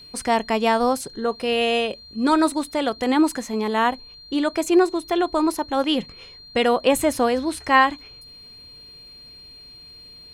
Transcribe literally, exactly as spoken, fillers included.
quedar callados, lo que no nos guste lo tenemos que señalar y lo que sí nos guste lo podemos aplaudir. Pero es eso, es buscar